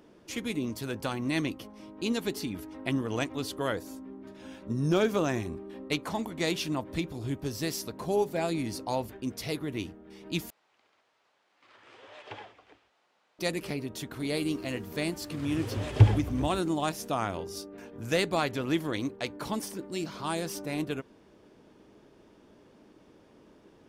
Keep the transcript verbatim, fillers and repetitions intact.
contributing to the dynamic, innovative and relentless growth. Novaland, a congregation of people who possess the core values of integrity, dedicated to creating an advanced community with modern lifestyles, thereby delivering a constantly higher standard of